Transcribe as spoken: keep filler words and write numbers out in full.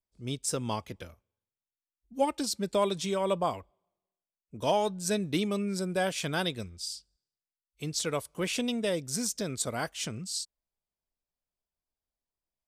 meets a marketer. What is mythology all about? Gods and demons and their shenanigans. Instead of questioning their existence or actions,